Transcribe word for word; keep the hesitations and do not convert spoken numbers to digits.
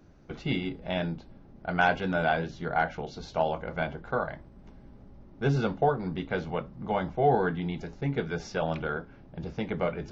T and imagine that as your actual systolic event occurring. This is important because what going forward you need to think of this cylinder and to think about its